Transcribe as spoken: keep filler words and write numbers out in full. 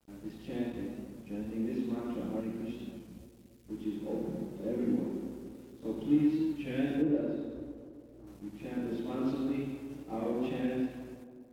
And this chanting, chanting this mantra, Hare Krishna, which is open to everyone. So please chant with us. We chant responsibly. Our chant